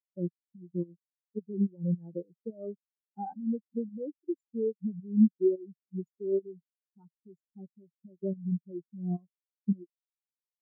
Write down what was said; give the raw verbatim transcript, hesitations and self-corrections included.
start choosing within one another. So, uh, I mean, the, the most of the schools have really built restorative practice type of programs in place now. You know,